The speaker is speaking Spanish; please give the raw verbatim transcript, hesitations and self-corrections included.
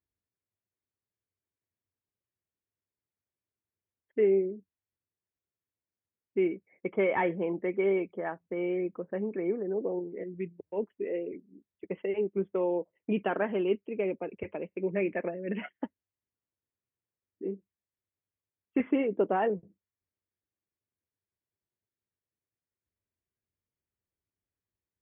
Sí, sí. Es que hay gente que, que hace cosas increíbles, ¿no? Con el beatbox, eh, yo qué sé, incluso guitarras eléctricas que, pa- que parecen una guitarra de verdad. Sí, sí, sí, total.